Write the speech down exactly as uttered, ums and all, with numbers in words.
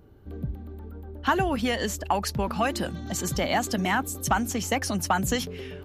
Hallo, hier ist Augsburg heute. Es ist der erste März zweitausendsechsundzwanzig